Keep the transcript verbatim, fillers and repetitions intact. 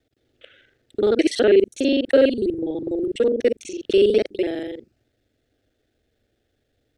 我的睡姿居然和夢中的自己一樣